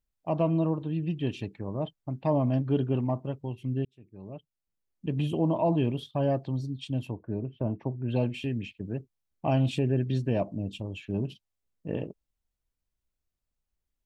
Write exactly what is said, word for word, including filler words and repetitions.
Adamlar orada bir video çekiyorlar. Hani tamamen gır gır matrak olsun diye çekiyorlar. Ve biz onu alıyoruz, hayatımızın içine sokuyoruz. Yani çok güzel bir şeymiş gibi. Aynı şeyleri biz de yapmaya çalışıyoruz. E,